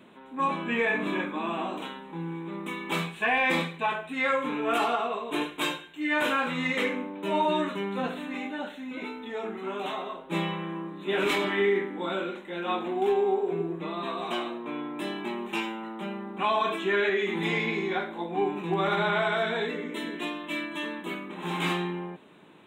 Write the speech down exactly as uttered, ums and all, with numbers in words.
một biển để mà sentati a un lao che a nadie importa si naciste honrado si es lo mismo el que labura noche y día como un buey